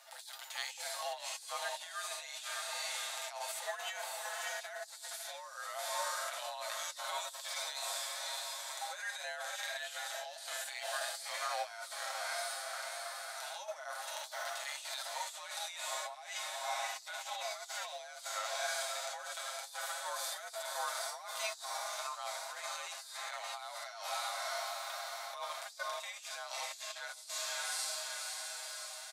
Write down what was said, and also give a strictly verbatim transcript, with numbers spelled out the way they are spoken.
Precipitation almost here in California, Florida, and all East Coast tuning. Better than average conditions also favor southern Alaska. Below average precipitation is most likely in Hawaii, central and western Alaska, parts of the Pacific Northwest and northern Rockies, and around the Great Lakes and Ohio Valley. While the precipitation outlook suggests